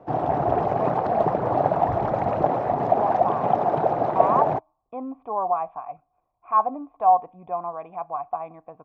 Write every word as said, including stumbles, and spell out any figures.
Add in-store Wi-Fi. Have it installed if you don't already have Wi-Fi in your physical